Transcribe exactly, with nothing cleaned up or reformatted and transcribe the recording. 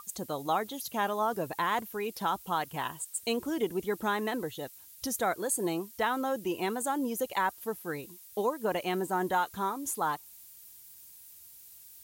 to the largest catalog of ad-free top podcasts included with your Prime membership. To start listening, download the Amazon Music app for free or go to amazon dot com slash